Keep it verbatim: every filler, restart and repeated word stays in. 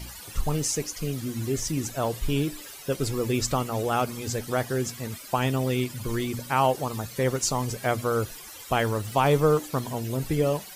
the twenty sixteen Ulysses L P that was released on Loud Music Records, and finally Breathe Out, one of my favorite songs ever by Reviver from Olympia